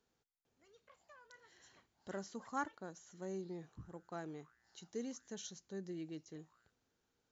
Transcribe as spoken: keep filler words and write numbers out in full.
про сухарка своими руками четыреста шестой двигатель